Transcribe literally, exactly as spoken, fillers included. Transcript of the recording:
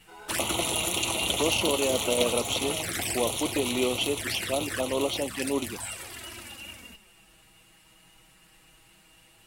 Τόσο ωραία τα έγραψε που αφού τελείωσε τις φάνηκαν όλα σαν καινούργια.